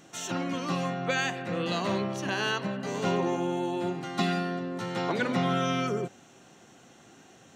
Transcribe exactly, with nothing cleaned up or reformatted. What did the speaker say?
Should've moved back a long time ago. I'm gonna move.